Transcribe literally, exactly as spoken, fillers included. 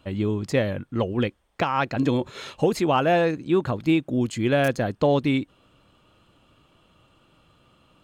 要即係努力加緊，仲好似話咧要求啲僱主咧就係多啲。